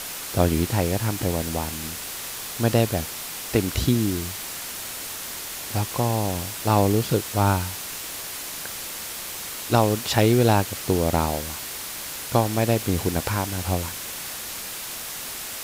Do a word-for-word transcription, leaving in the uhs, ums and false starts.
ตอนอยู่ที่ไทยก็ทำไปวันๆไม่ได้แบบเต็มที่แล้วก็เรารู้สึกว่าเราใช้เวลากับตัวเราก็ไม่ได้มีคุณภาพมากเท่าไหร่